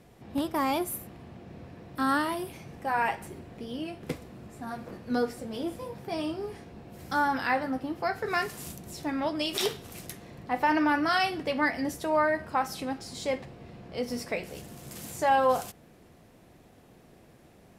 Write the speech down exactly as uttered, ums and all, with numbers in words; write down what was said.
Hey guys, I got the some most amazing thing um, I've been looking for for months. It's from Old Navy. I found them online, but they weren't in the store. Cost too much to ship. It's just crazy. So